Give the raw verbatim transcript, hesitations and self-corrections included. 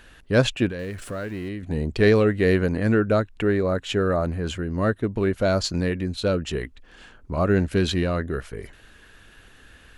Yesterday, Friday evening, Taylor gave an introductory lecture on his remarkably fascinating subject, modern physiography.